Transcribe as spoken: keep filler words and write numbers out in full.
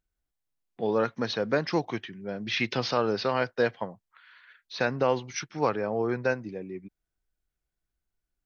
olarak mesela ben çok kötüyüm. Ben bir şey tasarlasam hayatta yapamam. Sende az buçuk bu var yani o yönden de ilerleyebilir.